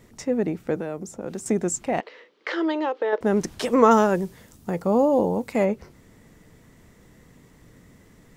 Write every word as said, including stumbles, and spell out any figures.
activity for them. So to see this cat coming up at them to give them a hug, like, oh, okay.